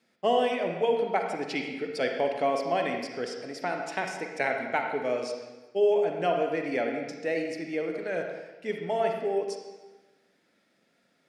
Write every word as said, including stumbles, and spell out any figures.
Hi and welcome back to the Cheeky Crypto Podcast. My name's Chris and it's fantastic to have you back with us for another video. And in today's video we're going to give my thoughts